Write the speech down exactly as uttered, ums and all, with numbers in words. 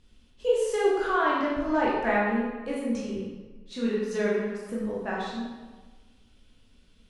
"He's so kind and polite, Brownie, isn't he?" she would observe in her simple fashion.